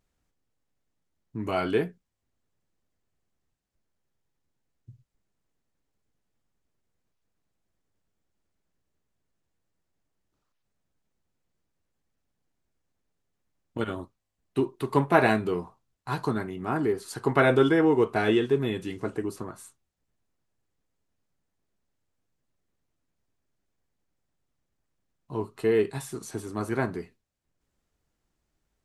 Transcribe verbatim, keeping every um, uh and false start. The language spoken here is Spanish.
Vale. Bueno, tú, tú comparando. Ah, con animales. O sea, comparando el de Bogotá y el de Medellín, ¿cuál te gusta más? Ok. Ah, o sea, ese es más grande.